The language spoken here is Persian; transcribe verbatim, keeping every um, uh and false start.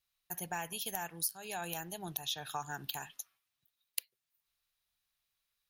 قسمت بعدی که در روزهای آینده منتشر خواهم کرد